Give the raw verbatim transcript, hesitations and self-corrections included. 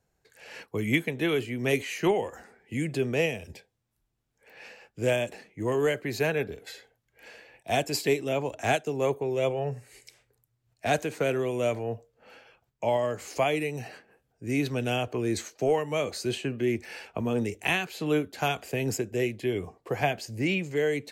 What you can do is you make sure, you demand that your representatives at the state level, at the local level, at the federal level are fighting these monopolies foremost. This should be among the absolute top things that they do. Perhaps the very